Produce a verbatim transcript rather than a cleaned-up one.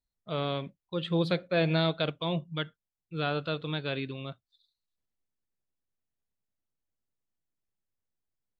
अ, कुछ हो सकता है ना कर पाऊँ, बट ज़्यादातर तो मैं कर ही दूंगा।